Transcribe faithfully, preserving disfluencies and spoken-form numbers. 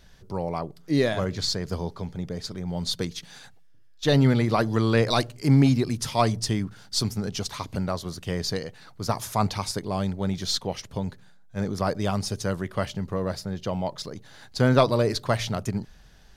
brawl out, yeah. where he just saved the whole company basically in one speech. Genuinely, like, relate, like immediately tied to something that just happened, as was the case here, was that fantastic line when he just squashed Punk, and it was like the answer to every question in pro wrestling is Jon Moxley. Turns out the latest question I didn't